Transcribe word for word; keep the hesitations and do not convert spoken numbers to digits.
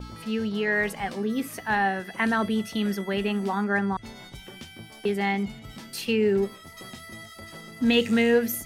few years at least of M L B teams waiting longer and longer season to make moves